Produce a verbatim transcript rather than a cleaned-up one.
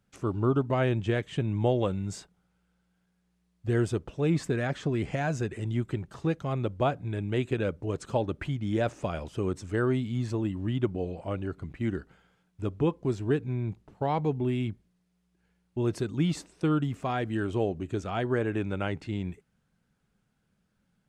for murder by injection Mullins, there's a place that actually has it, and you can click on the button and make it a what's called a P D F file, so it's very easily readable on your computer. The book was written probably, well, it's at least thirty-five years old because I read it in the nineteen